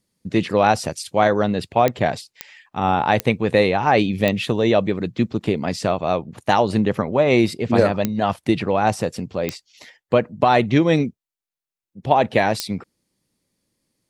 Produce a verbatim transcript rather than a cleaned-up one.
digital assets. That's why I run this podcast. Uh, I think with A I, eventually I'll be able to duplicate myself a thousand different ways if yeah. I have enough digital assets in place. But by doing podcasts and